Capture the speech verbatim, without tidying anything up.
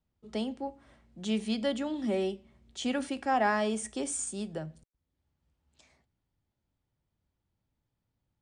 No tempo de vida de um rei, Tiro ficará esquecida.